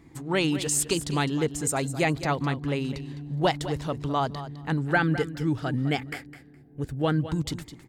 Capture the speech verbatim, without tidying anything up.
Rage escaped my lips as I yanked out my blade, wet with her blood, and rammed it through her neck. With one booted